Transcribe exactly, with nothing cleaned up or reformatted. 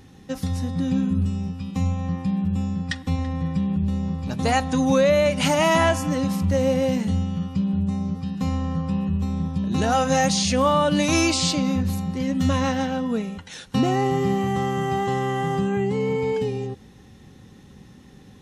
To do. Now that the weight has lifted, love has surely shifted my way. Mary.